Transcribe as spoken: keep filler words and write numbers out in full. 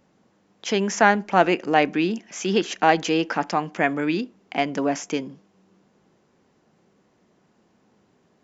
Cheng San Public Library C H I J Katong Primary and The Westin